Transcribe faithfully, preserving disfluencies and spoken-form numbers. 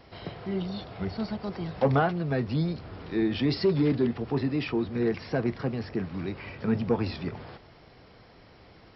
Le lit, oui. cent cinquante et un. Romane m'a dit, euh, j'ai essayé de lui proposer des choses, mais elle savait très bien ce qu'elle voulait. Elle m'a dit, Boris, viens.